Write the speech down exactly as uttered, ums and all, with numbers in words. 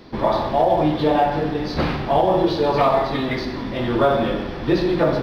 across all lead gen activities, all of your sales opportunities, and your revenue. This becomes